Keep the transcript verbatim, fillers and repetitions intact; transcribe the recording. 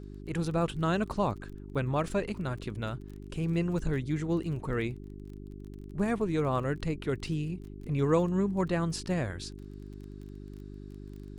It was about nine o'clock when Marfa Ignatyevna came in with her usual inquiry. "Where will your honor take your tea, in your own room or downstairs?"